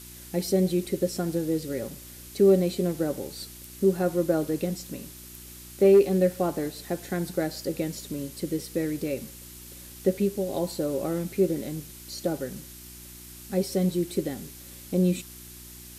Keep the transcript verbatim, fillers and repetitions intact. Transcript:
I send you to the sons of Israel, to a nation of rebels, who have rebelled against me. They and their fathers have transgressed against me to this very day. The people also are impudent and stubborn. I send you to them, and you sh-